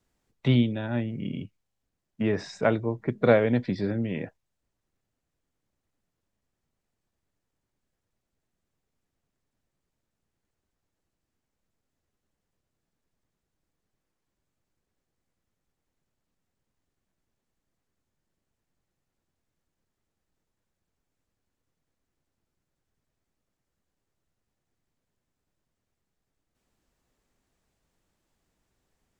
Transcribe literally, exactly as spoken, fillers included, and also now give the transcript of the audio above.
rutina y, y es algo que trae beneficios en mi vida.